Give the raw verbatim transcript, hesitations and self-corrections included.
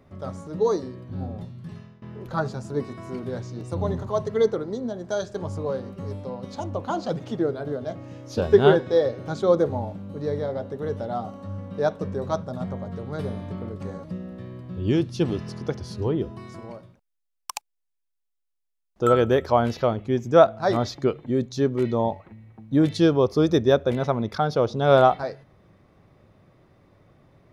だからすごいもう感謝すべきツールやし、そこに関わってくれてるみんなに対してもすごい、えっと、ちゃんと感謝できるようになるよね。知ってくれて多少でも売り上げ上がってくれたらやっとってよかったなとかって思えるようになってくるけん YouTube 作った人すごいよ。すごい。というわけで川西川の休日では楽しく、はい、YouTube の YouTube を通じて出会った皆様に感謝をしながら、はい